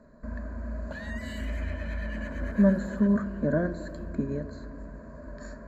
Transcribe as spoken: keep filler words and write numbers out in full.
мансур иранский певец.